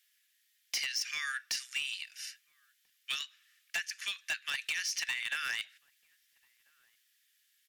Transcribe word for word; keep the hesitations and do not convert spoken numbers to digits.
'Tis hard to leave. Well, that's a quote that my guest today and I